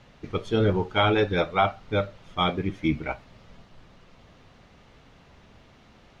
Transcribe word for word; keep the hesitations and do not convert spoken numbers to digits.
Partecipazione vocale del rapper Fabri Fibra.